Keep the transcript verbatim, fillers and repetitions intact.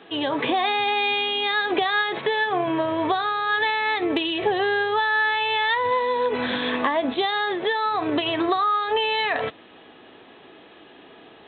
Okay, I've got to move on and be who I am. I just don't belong here.